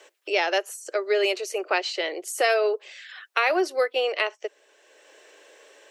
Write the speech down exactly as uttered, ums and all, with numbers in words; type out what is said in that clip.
Yeah, that's a really interesting question. So I was working at the